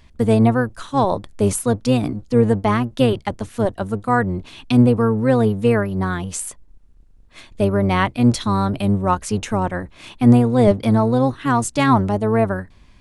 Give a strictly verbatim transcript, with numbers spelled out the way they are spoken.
But they never called. They slipped in through the back gate at the foot of the garden, and they were really very nice. They were Nat and Tom and Roxy Trotter, and they lived in a little house down by the river.